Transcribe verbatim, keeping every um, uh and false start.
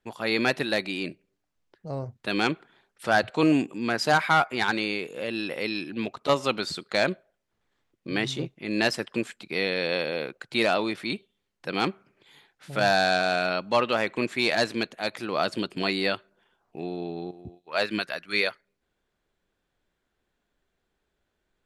مخيمات اللاجئين. اه. تمام. فهتكون مساحة يعني ال- المكتظة بالسكان. بالظبط. ماشي، الناس هتكون في آه، كتيرة قوي فيه. تمام. اه. فبرضه هيكون في أزمة أكل وأزمة مية و- وأزمة أدوية.